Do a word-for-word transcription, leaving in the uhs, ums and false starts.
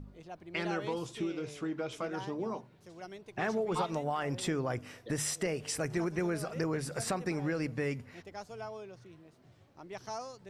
And they're both two of the three best fighters in the world. And what was on the line too, like the stakes, like there, there was there was something really big.